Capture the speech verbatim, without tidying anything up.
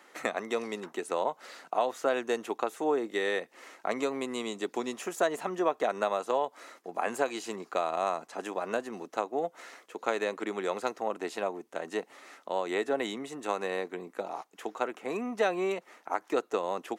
안경민님께서 아홉 살 된 조카 수호에게 안경민님이 이제 본인 출산이 삼 주밖에 안 남아서 뭐 만삭이시니까 자주 만나진 못하고 조카에 대한 그림을 영상통화로 대신하고 있다. 이제 어 예전에 임신 전에 그러니까 조카를 굉장히 아꼈던 조,